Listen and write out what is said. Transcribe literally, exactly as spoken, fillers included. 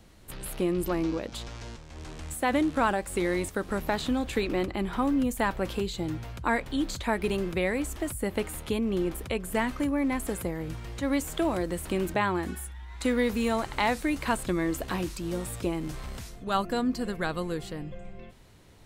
Skin's language. Seven product series for professional treatment and home use application are each targeting very specific skin needs exactly where necessary to restore the skin's balance, to reveal every customer's ideal skin. Welcome to the revolution.